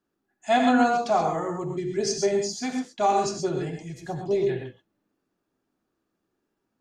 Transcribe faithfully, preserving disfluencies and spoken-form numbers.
Emerald Tower would be Brisbane's fifth tallest building if completed.